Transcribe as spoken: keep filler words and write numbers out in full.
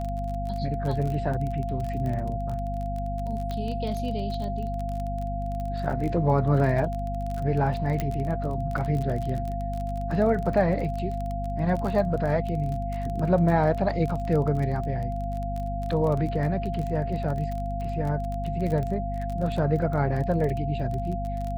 मेरे अच्छा। कजन की शादी थी तो उसी में आया हुआ था। ओके, कैसी रही शादी? शादी तो बहुत मजा आया यार। अभी लास्ट नाइट ही थी ना तो काफी एंजॉय किया। अच्छा बट पता है एक चीज, मैंने आपको शायद बताया कि नहीं, मतलब मैं आया था ना, एक हफ्ते हो गए मेरे यहाँ पे आए। तो अभी क्या है ना कि किसी आके शादी, किसी आ, किसी के घर से मतलब शादी का कार्ड आया था, लड़की की शादी थी।